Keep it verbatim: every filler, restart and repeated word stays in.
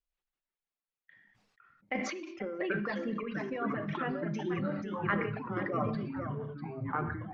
Y teitl yw gallu gweithio fel rhan o dîm ac yn unigol.